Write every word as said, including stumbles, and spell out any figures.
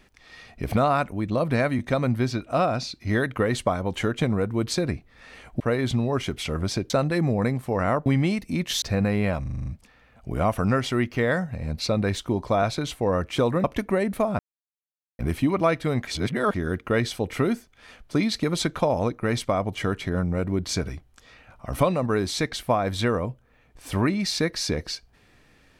If not, we'd love to have you come and visit us here at Grace Bible Church in Redwood City. Praise and worship service at Sunday morning for our we meet each ten a.m. We offer nursery care and Sunday school classes for our children up to grade five. And if you would like to consider here at Graceful Truth, please give us a call at Grace Bible Church here in Redwood City. Our phone number is six five zero, three six six,